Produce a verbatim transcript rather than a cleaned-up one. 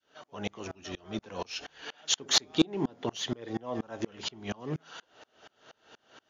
ο Νίκος Βουτζιομήτρος, στο ξεκίνημα των σημερινών ραδιοαλχημιών,